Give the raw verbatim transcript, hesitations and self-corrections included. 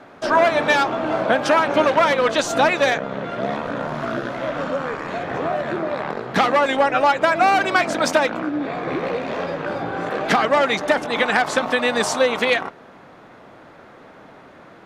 Try him now and try and pull away or just stay there. Cairoli won't have liked that. No, and he makes a mistake. Cairoli's definitely going to have something in his sleeve here.